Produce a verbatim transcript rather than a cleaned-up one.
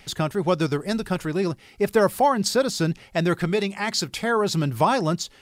this country, whether they're in the country legally, if they're a foreign citizen and they're committing acts of terrorism and violence,